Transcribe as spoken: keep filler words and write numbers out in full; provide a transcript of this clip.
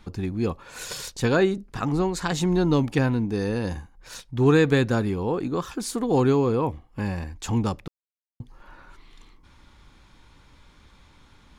드리고요. 제가 이 방송 사십 년 넘게 하는데 노래 배달이요. 이거 할수록 어려워요. 네, 정답도